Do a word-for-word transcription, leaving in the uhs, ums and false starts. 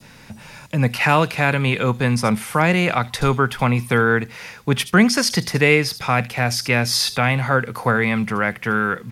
And the Cal Academy opens on Friday, October twenty-third, which brings us to today's podcast guest, Steinhardt Aquarium Director